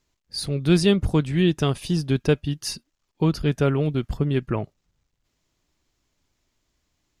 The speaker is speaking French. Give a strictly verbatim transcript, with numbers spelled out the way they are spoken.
Son deuxième produit est un fils de Tapit, autre étalon de premier plan.